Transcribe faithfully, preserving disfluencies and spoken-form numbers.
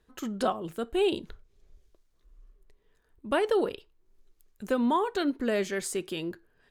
to dull the pain. By the way, the modern pleasure-seeking